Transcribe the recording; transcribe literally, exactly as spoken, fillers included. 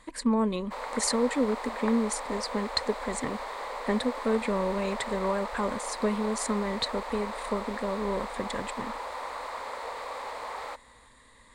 Next morning, the soldier with the green whiskers went to the prison, and took Ojo away to the royal palace, where he was summoned to appear before the girl ruler for judgment.